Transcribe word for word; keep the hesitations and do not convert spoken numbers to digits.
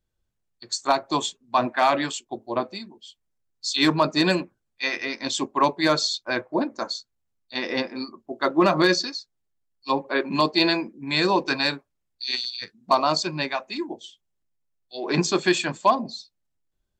extractos bancarios corporativos. Si ellos mantienen eh, en, en sus propias eh, cuentas, eh, en, porque algunas veces no, eh, no tienen miedo de tener eh, balances negativos o insufficient funds.